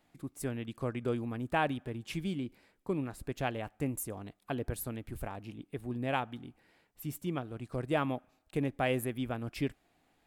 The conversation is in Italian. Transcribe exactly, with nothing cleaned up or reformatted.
l'istituzione di corridoi umanitari per i civili con una speciale attenzione alle persone più fragili e vulnerabili. Si stima, lo ricordiamo, che nel paese vivano circa